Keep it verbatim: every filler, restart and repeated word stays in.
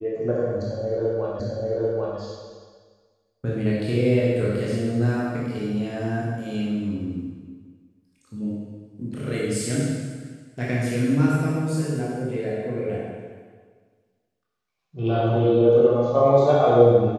Diría que la Camisa Negra es buena, esa negra es buena. Pues mira que yo aquí haciendo una pequeña em, como revisión. La canción más famosa es La Pollera Colorada. La pollera, pero más famosa, ¿a dónde?